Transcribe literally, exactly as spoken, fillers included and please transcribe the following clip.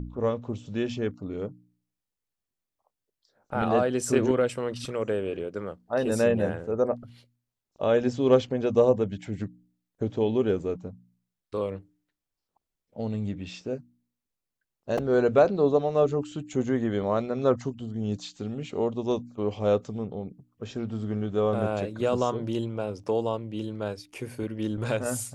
Kur'an kursu diye şey yapılıyor. Ha, Millet ailesi çocuk uğraşmamak için oraya veriyor, değil mi? aynen Kesin aynen. yani. Zaten a- ailesi uğraşmayınca daha da bir çocuk kötü olur ya zaten. Doğru. Onun gibi işte. Yani böyle ben de o zamanlar çok süt çocuğu gibiyim. Annemler çok düzgün yetiştirmiş. Orada da böyle hayatımın o aşırı düzgünlüğü devam Ha, edecek kafası. yalan bilmez, dolan bilmez, küfür Heh, bilmez.